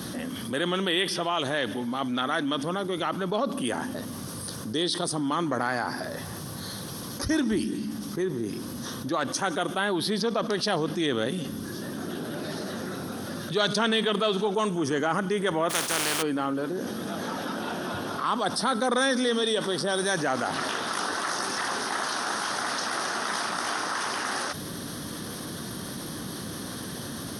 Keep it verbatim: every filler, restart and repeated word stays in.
मेरे मन में एक सवाल है, आप नाराज मत होना, क्योंकि आपने बहुत किया है, देश का सम्मान बढ़ाया है, फिर भी फिर भी जो अच्छा करता है उसी से तो अपेक्षा होती है भाई। जो अच्छा नहीं करता उसको कौन पूछेगा, हाँ ठीक है बहुत अच्छा, ले लो इनाम ले रहे। आप अच्छा कर रहे हैं इसलिए मेरी अपेक्षा ज़्यादा है।